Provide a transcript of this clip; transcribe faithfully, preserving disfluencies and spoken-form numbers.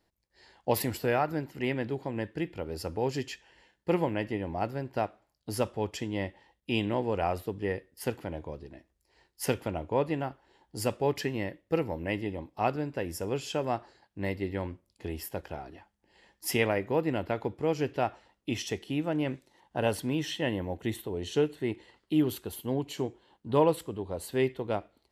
Osim što je Advent vrijeme duhovne priprave za Božić, prvom nedjeljom Adventa započinje i novo razdoblje crkvene godine. Crkvena godina započinje prvom nedjeljom Adventa i završava nedjeljom Krista kralja. Cijela je godina tako prožeta iščekivanjem, razmišljanjem o Kristovoj žrtvi i uskrsnuću, dolasku Duha Svetoga,